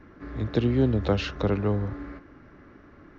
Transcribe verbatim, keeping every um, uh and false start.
интервью наташи королевой